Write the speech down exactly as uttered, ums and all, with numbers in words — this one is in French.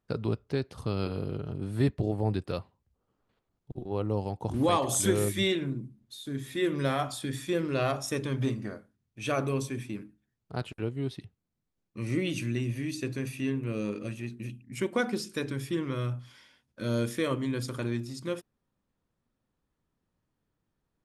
Ça doit être euh, V pour Vendetta. Ou alors encore Fight Waouh, ce Club. film, ce film-là, ce film-là, c'est un banger. J'adore ce film. Ah, tu l'as vu aussi. Oui, je l'ai vu, c'est un film, euh, je, je- je crois que c'était un film euh, euh, fait en mille neuf cent quatre-vingt-dix-neuf.